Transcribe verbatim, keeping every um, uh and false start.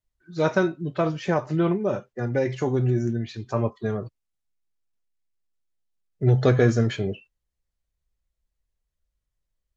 Zaten bu tarz bir şey hatırlıyorum da yani belki çok önce izlediğim için tam hatırlayamadım. Mutlaka izlemişimdir.